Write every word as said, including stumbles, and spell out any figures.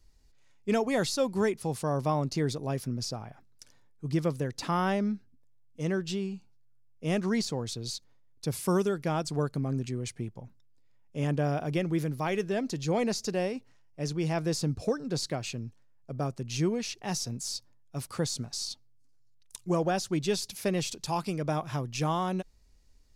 You know, we are so grateful for our volunteers at Life in Messiah, who give of their time, energy, and resources to further God's work among the Jewish people. And uh, again, we've invited them to join us today as we have this important discussion about the Jewish essence of Christmas. Well, Wes, we just finished talking about how John